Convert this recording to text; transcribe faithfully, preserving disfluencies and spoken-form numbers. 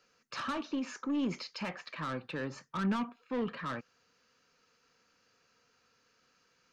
Tightly squeezed text characters are not full characters.